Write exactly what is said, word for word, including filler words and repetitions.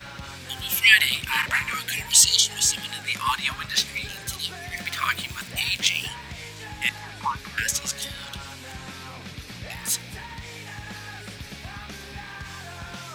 On Friday, I bring you a conversation with someone in the audio industry, and today we're going to be talking with A J, and our podcast is called